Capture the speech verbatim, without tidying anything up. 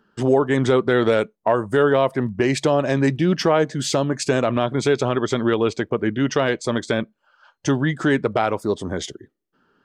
war games out there that are very often based on, and they do try to some extent, I'm not going to say it's one hundred percent realistic, but they do try at some extent to recreate the battlefields from history.